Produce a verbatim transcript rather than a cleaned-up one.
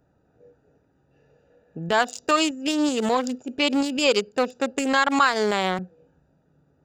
да что извини может теперь не верит то что ты нормальная